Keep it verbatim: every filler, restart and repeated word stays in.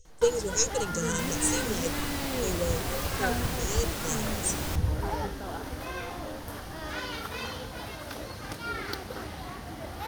things were happening to him that seemed like they were bad things.